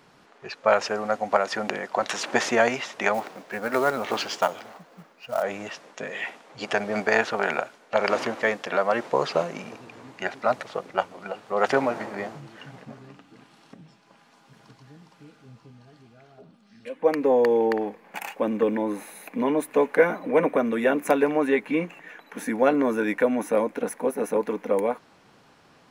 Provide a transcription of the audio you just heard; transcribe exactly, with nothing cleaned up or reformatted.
es para hacer una comparación de cuántas especies hay, digamos, en primer lugar en los dos estados, ¿no? O sea, ahí, este, y también ver sobre la, la relación que hay entre la mariposa y, y las plantas, o la, la floración más bien. Ya cuando, cuando nos, no nos toca, bueno, cuando ya salimos de aquí, pues igual nos dedicamos a otras cosas, a otro trabajo.